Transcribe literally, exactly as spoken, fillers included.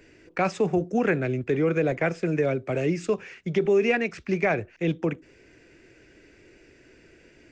Casos ocurren al interior de la cárcel de Valparaíso y que podrían explicar el por